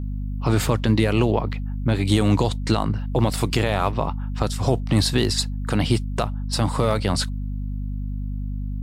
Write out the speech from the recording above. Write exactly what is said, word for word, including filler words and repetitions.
har vi fört en dialog med Region Gotland om att få gräva för att förhoppningsvis kunna hitta Sven Sjögrens